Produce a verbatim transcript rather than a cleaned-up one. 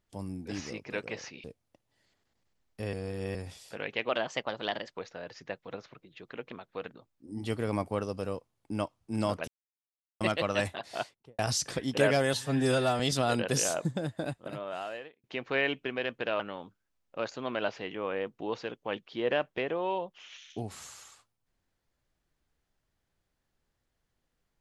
respondido, Sí, creo que pero sí. sí. Eh, Pero hay que acordarse cuál fue la respuesta, a ver si te acuerdas, porque yo creo que me acuerdo. yo creo que me acuerdo, pero no, No, no, tío, vale. no me acordé. Qué asco. Y creo que Eras, habría respondido la misma eras antes. real. Bueno, a ver, ¿quién fue el primer emperador? No, oh, esto no me la sé yo, eh. Pudo ser cualquiera, pero Uf.